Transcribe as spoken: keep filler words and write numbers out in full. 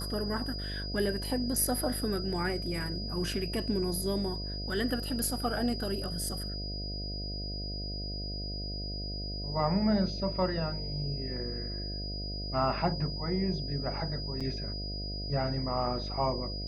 تختار براحتك، ولا بتحب السفر في مجموعات يعني او شركات منظمة، ولا انت بتحب السفر انهي طريقة في السفر؟ هو عموما السفر يعني آه، مع حد كويس بيبقى حاجة كويسة، يعني مع أصحابك